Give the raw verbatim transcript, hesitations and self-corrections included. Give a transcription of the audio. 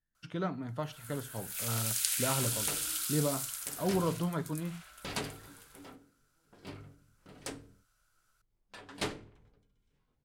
مشكله ما ينفعش تحكيها لاصحابك، آه لاهلك قصدي. ليه بقى؟ اول ردهم هيكون ايه؟